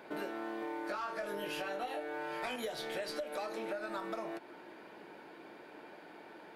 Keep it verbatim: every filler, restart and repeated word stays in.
Kakalini Shara, and he has stressed that Kakalini Shara number of